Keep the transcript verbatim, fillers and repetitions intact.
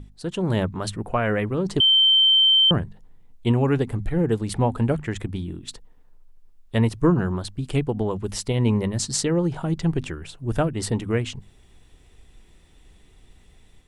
Such a lamp must require a relatively current in order that comparatively small conductors could be used, and its burner must be capable of withstanding the necessarily high temperatures without disintegration.